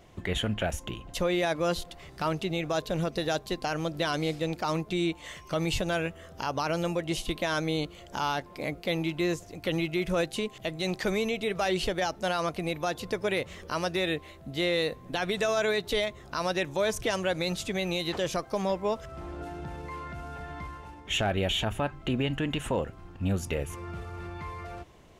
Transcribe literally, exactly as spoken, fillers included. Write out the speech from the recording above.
Education trustee. ছয়ই August county নির্বাচন হতে যাচ্ছে, তার মধ্যে আমি একজন কাউন্টি কমিশনার বারো নম্বর ডিস্ট্রিক্টে আমি ক্যান্ডিডেট ক্যান্ডিডেট হয়েছি। একজন কমিউনিটির ভাই হিসেবে আপনারা আমাকে নির্বাচিত করে আমাদের যে দাবি দেওয়া রয়েছে, আমাদের ভয়েসকে আমরা মেইন স্ট্রিমে নিয়ে যেতে সক্ষম হব। শাহরিয়ার শাফাত, TVN twenty four news desk.